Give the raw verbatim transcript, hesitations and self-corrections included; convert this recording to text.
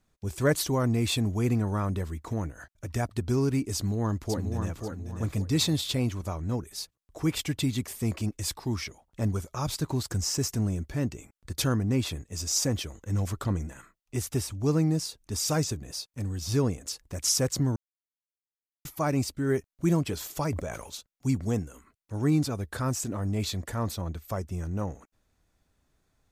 With threats to our nation waiting around every corner, adaptability is more important more than ever. Important than when ever. Conditions change without notice, quick strategic thinking is crucial. And with obstacles consistently impending, determination is essential in overcoming them. It's this willingness, decisiveness, and resilience that sets Marines. Fighting spirit, we don't just fight battles, we win them. Marines are the constant our nation counts on to fight the unknown.